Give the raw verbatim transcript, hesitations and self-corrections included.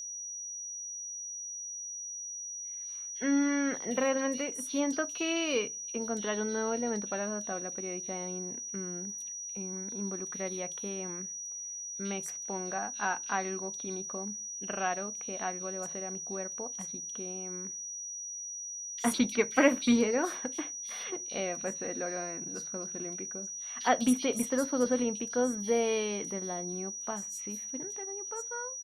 Mm, realmente siento que encontrar un nuevo elemento para la tabla periódica in- mm, in- involucraría que mm, me exponga a algo químico raro que algo le va a hacer a mi cuerpo, así que, mm, así que prefiero eh, pues el oro en los Juegos Olímpicos. Ah, ¿viste, viste los Juegos Olímpicos de, del año pasado? ¿Sí fueron del año pasado?